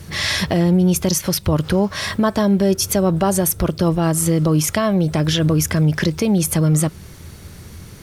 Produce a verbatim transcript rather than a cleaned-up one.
Ministerstwo Sportu. Ma tam być cała baza sportowa z boiskami, także boiskami krytymi, z całym zapasem